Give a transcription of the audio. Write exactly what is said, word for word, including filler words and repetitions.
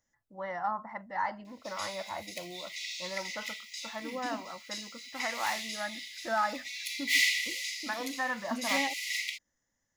واه بحب عادي، ممكن اعيط عادي لو يعني لو مسلسل قصته حلوه او فيلم قصته حلوه عادي ما عنديش مشكله اعيط مع ان فعلا بيأثر على